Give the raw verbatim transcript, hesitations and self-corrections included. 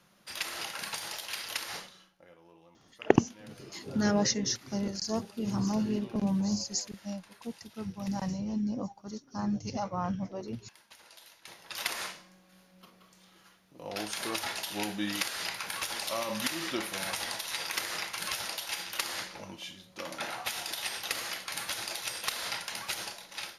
nabashishikariza kwiha amahirwe mu minsi isigaye kuko Tigo Bonane ni ukuri kandi abantu bari all stuff will be uh, beautiful when she's done.